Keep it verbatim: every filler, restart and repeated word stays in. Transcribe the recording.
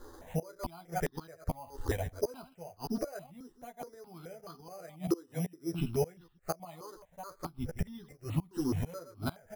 ou não há categoria próspera. Olha só, o Brasil está comemorando agora, em dois mil e vinte e dois, a maior safra de trigo dos últimos anos, né?